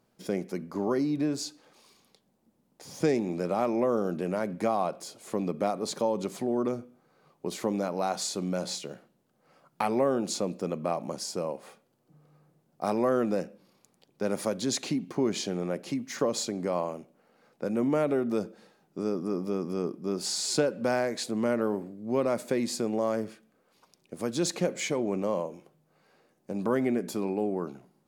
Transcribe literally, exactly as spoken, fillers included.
I think the greatest thing that I learned and I got from the Baptist College of Florida was from that last semester. I learned something about myself. I learned that, that if I just keep pushing and I keep trusting God, that no matter the, the, the, the, the, the setbacks, no matter what I face in life, if I just kept showing up and bringing it to the Lord,